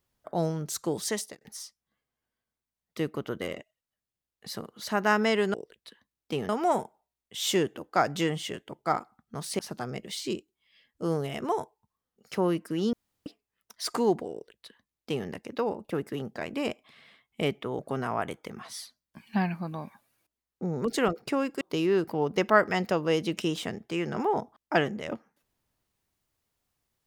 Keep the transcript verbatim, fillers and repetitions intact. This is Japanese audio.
own school systems ということで、そう定めるのっていうのも州とか準州とかの制度を定めるし、運営も教育委員会、スクールボードっていうんだけど、教育委員会で、えーと、行われてます。なるほど。うん、もちろん教育っていうこう Department of Education っていうのもあるんだよ。